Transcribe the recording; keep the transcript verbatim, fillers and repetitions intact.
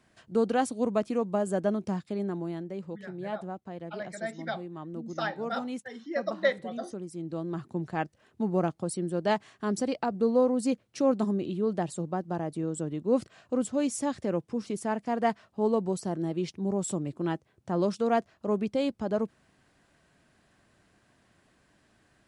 دادرس غربتی را به زدن و تحقیر نماینده حاکمیت و پیروی از سازمان‌های ممنوع گناهکار دانست و به هفت و نیم سال زندان محکوم کرد. مبارک قاسم زاده همسر عبدالله روزی چهاردهم ایول در صحبت با رادیو آزادی گفت روزهای سخت را پشت سر کرده حالا با سرنوشت مراسا می‌کند. تلاش دارد رابطه پدر و